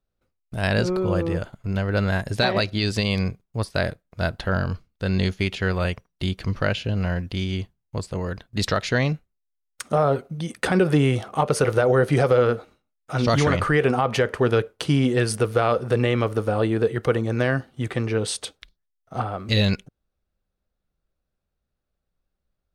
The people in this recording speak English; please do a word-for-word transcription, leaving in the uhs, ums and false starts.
That is a cool idea. I've never done that. Is that I, like using, what's that that term? The new feature, like decompression or de, what's the word? Destructuring? Uh, kind of the opposite of that, where if you have a, an, you want to create an object where the key is the val, the name of the value that you're putting in there, you can just... Um, in